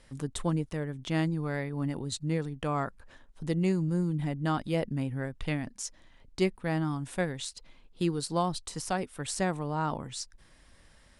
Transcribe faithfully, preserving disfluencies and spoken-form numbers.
the twenty-third of January, when it was nearly dark, for the new moon had not yet made her appearance. Dick ran on first. He was lost to sight for several hours.